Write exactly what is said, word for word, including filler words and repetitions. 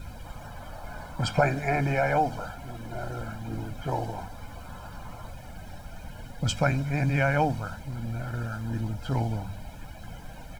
was playing Andy Iova. And, uh, we would throw, uh, was playing Andy Iova. And, uh, we would throw uh,